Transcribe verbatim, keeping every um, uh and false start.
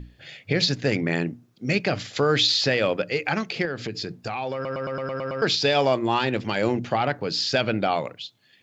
Here's the thing, man. Make a first sale. I don't care if it's a dollar. First sale online of my own product was seven dollars.